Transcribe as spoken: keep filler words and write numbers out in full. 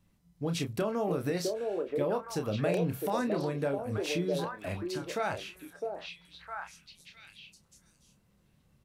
Once you've done all of this, go up to the main Finder window and choose Empty Trash.